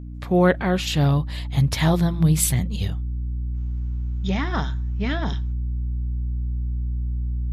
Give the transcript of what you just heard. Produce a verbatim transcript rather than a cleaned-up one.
support our show and tell them we sent you. Yeah, yeah.